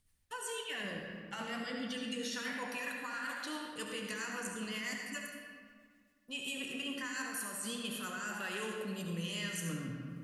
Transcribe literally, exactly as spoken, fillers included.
Sozinha. A minha mãe podia me deixar em qualquer quarto, eu pegava as bonecas e, e- e brincava sozinha e falava eu comigo mesma.